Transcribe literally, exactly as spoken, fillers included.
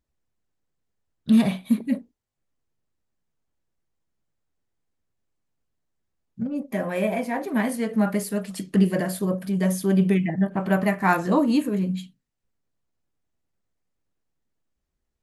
É. Então, é, é já demais ver que uma pessoa que te priva da sua, pri- da sua liberdade na sua própria casa. É horrível, gente.